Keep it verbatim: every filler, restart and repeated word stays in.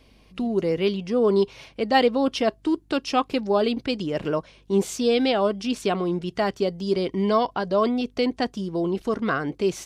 religioni e dare voce a tutto ciò che vuole impedirlo. Insieme oggi siamo invitati a dire no ad ogni tentativo uniformante